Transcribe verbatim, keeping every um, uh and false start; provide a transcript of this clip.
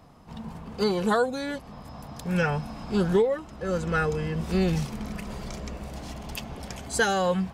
It was her weed? No. It was yours? It was my weed. Mm. So,